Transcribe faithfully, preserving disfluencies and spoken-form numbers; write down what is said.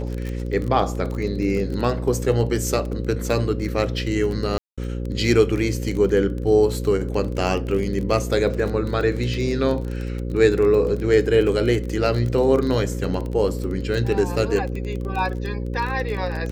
e basta, quindi manco stiamo pensa- pensando di farci un giro turistico del posto e quant'altro, quindi basta che abbiamo il mare vicino, due o tre localetti là intorno e stiamo a posto. Principalmente eh, l'estate allora ti dico l'Argentario